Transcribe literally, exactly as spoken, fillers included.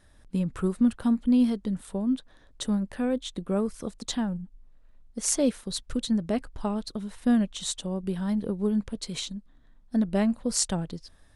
The improvement company had been formed to encourage the growth of the town. A safe was put in the back part of a furniture store behind a wooden partition, and a bank was started.